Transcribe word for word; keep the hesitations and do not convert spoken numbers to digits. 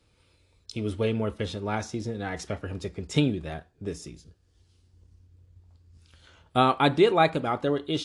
He was way more efficient last season, and I expect for him to continue that this season. Uh, I did like about there were issues